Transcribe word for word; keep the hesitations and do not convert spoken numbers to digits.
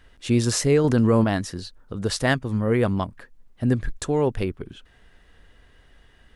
She is assailed in romances of the stamp of Maria Monk and in pictorial papers.